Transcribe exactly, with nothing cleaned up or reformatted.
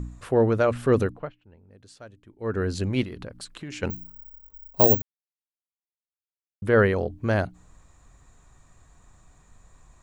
for without further questioning they decided to order his immediate execution. Oliver, very old man.